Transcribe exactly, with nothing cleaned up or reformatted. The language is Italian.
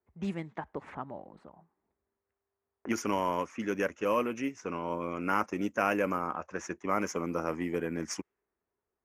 diventato famoso? Io sono figlio di archeologi, sono nato in Italia, ma a tre settimane sono andato a vivere nel sud